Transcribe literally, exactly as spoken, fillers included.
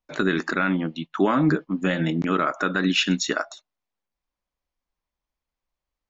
La scoperta del cranio di Tuang venne ignorata dagli scienziati.